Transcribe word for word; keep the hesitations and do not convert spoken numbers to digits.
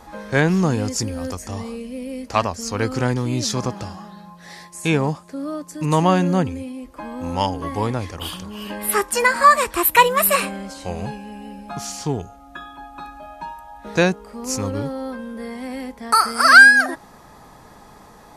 変なやつに当たった。ただそれくらいの印象だった。いいよ。名前何？まあ覚えないだろうけど。そっちの方が助かります。あ？そう。で、つなぐ？あ、あ